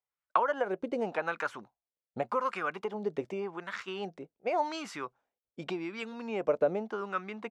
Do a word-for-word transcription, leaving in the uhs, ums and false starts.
Ahora la repiten en Canal Cazú. Me acuerdo que Vareta era un detective de buena gente, medio omicio, y que vivía en un mini departamento de un ambiente